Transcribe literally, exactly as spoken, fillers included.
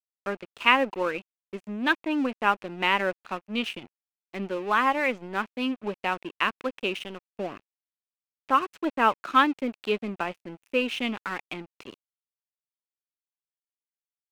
or the category, is nothing without the matter of cognition, and the latter is nothing without the application of form. Thoughts without content given by sensation are empty.